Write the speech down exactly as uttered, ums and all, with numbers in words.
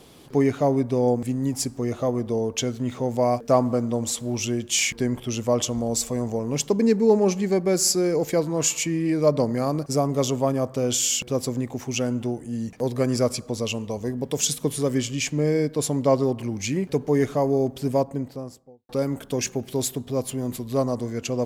Pojechały do Winnicy, pojechały do Czernichowa, tam będą służyć tym, którzy walczą o swoją wolność. To by nie było możliwe bez ofiarności radomian, zaangażowania też pracowników urzędu i organizacji pozarządowych, bo to wszystko, co zawieźliśmy, to są dary od ludzi. To pojechało prywatnym transportem, ktoś po prostu pracując od rana do wieczora